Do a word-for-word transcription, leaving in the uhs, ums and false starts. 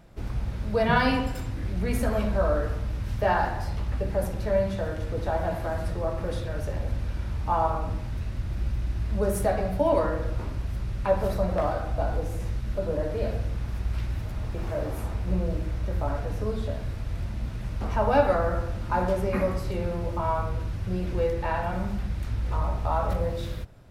When I recently heard that the Presbyterian Church, which I have friends who are parishioners in, um, was stepping forward, I personally thought that was a good idea because we need to find a solution. However, I was able to um, meet with Adam, uh, Bob and Rich